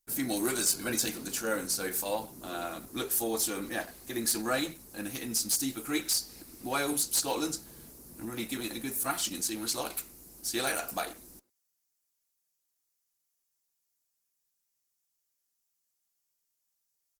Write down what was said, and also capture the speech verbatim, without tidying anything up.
a few more rivers. We've only taken up the Trerwyn so far. Uh, look forward to um, yeah, getting some rain and hitting some steeper creeks, Wales, Scotland, and really giving it a good thrashing and seeing what it's like. See you later. Bye.